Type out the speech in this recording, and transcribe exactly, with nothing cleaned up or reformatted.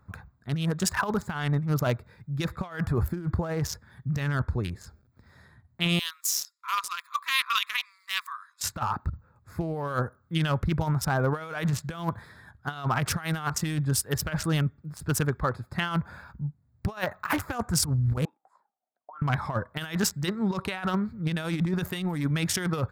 And he had just held a sign, and he was like, gift card to a food place, dinner, please. And I was like, okay, like I never stop for, you know, people on the side of the road. I just don't. Um, I try not to, just especially in specific parts of town. But I felt this weight on my heart, and I just didn't look at them. You know, you do the thing where you make sure the